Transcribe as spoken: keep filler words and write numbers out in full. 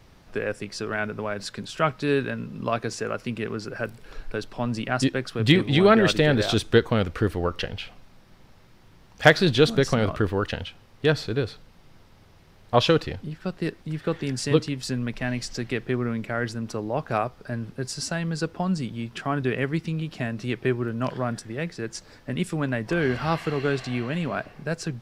the ethics around it, the way it's constructed, and like I said, I think it was it had those Ponzi aspects. Do, where do you, you understand it's out. just Bitcoin with a proof of work change? Hex is just no, Bitcoin with a proof of work change. Yes, it is. I'll show it to you. You've got the you've got the incentives Look, and mechanics to get people to encourage them to lock up, and it's the same as a Ponzi. You're trying to do everything you can to get people to not run to the exits, and if and when they do, half it all goes to you anyway. That's a